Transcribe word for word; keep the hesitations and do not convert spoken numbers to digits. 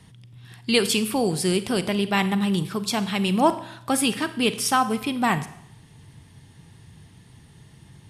Liệu chính phủ dưới thời Taliban năm hai nghìn không trăm hai mươi mốt có gì khác biệt so với phiên bản